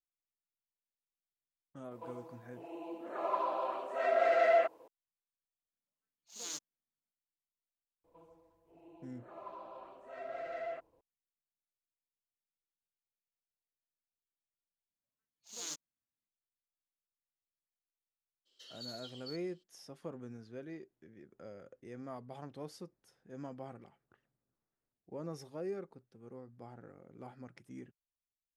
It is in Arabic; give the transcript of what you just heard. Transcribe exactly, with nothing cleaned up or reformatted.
اه الجو يكون حلو. مم. انا اغلبيه السفر بالنسبه لي بيبقى يا اما على البحر المتوسط يا اما على البحر الاحمر. وانا صغير كنت بروح البحر الاحمر كتير.